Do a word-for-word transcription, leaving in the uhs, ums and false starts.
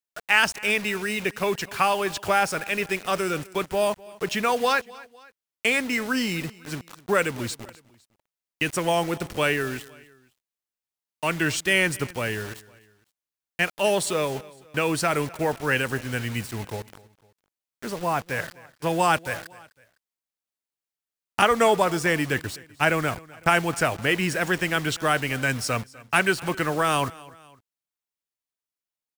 asked Andy Reid to coach a college class on anything other than football. But you know what? Andy Reid is incredibly smart. Gets along with the players, understands the players, and also knows how to incorporate everything that he needs to incorporate. There's a lot there. There's a lot there. I don't know about this Andy Dickerson. I don't know. Time will tell. Maybe he's everything I'm describing and then some. I'm just looking around.